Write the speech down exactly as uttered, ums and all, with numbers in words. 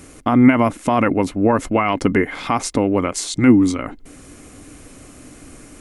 I never thought it was worthwhile to be hostile with a snoozer.